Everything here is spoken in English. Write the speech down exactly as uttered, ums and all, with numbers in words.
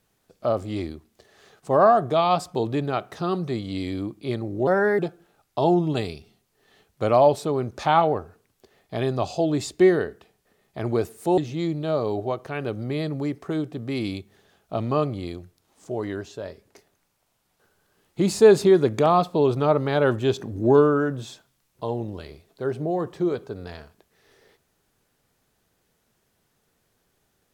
of you. For our gospel did not come to you in word only, but also in power and in the Holy Spirit, and with full, as you know what kind of men we proved to be among you for your sake. He says here the gospel is not a matter of just words only. There's more to it than that.